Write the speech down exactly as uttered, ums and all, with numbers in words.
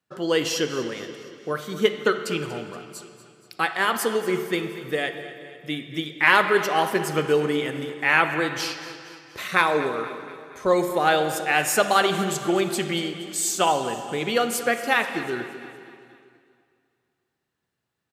triple A Sugarland, where he hit thirteen home runs. I absolutely think that the, the average offensive ability and the average power profiles as somebody who's going to be solid, maybe unspectacular,